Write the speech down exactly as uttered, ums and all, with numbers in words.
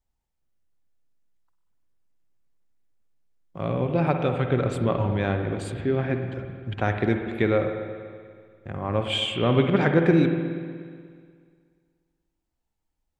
آه والله حتى أنا فاكر اسمائهم يعني، بس في واحد بتاع كريب كده، يعني معرفش، انا بجيب الحاجات اللي